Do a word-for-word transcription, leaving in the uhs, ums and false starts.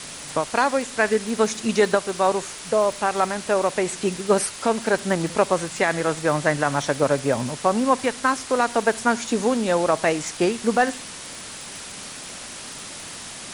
Bo Prawo i Sprawiedliwość idzie do wyborów do Parlamentu Europejskiego z konkretnymi propozycjami rozwiązań dla naszego regionu. Pomimo piętnastu lat obecności w Unii Europejskiej, lubelski